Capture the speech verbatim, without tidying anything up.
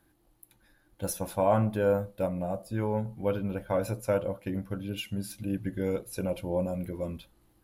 Das Verfahren der "damnatio" wurde in der Kaiserzeit auch gegen politisch missliebige Senatoren angewandt.